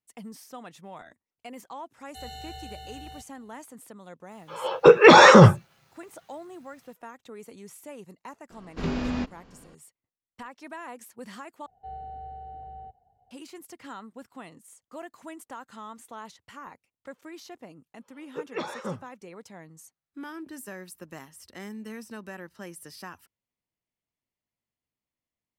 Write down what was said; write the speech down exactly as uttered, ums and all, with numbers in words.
and so much more. And is all priced at fifty to eighty percent less than similar brands. Quince only works with factories that use safe and ethical manufacturing practices. Pack your bags with high quality. Patience to come with Quince. Go to quince.com slash pack for free shipping and three hundred sixty-five day returns. Mom deserves the best, and there's no better place to shop.